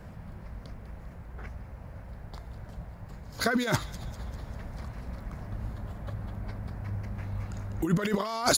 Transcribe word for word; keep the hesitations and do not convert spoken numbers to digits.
Très bien. Oublie pas les bras.